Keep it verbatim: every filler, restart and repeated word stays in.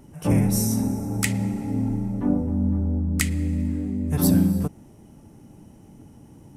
Kiss.